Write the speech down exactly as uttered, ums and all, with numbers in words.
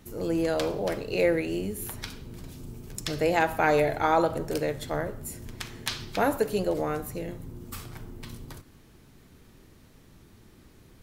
Leo or an Aries, if they have fire all up and through their charts. Why is the King of Wands here?